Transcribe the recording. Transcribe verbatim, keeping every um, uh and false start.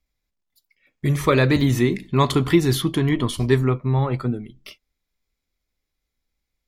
Une fois labellisée, l'entreprise est soutenue dans son développement économique.